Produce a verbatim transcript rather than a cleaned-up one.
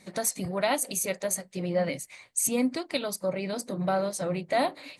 ciertas figuras y ciertas actividades. Siento que los corridos tumbados ahorita